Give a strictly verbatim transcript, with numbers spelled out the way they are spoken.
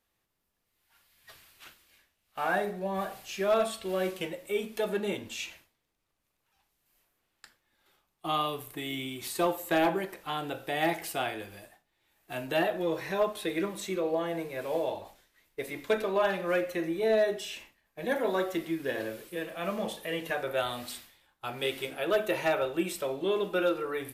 I want just like an eighth of an inch of the self fabric on the back side of it, and that will help so you don't see the lining at all. If you put the lining right to the edge, I never like to do that on almost any type of valance I'm making. I like to have at least a little bit of the